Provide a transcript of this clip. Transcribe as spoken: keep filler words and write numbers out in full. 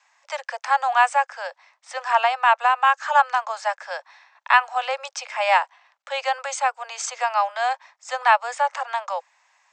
गिदिर खोथा नङा जाखो जोंहालाय माब्ला मा खालामनांगौ जाखो आं हले मिथिखाया फैगोन बैसागुनि सिगाङावनो जोंनाबो जाथारनांगौ।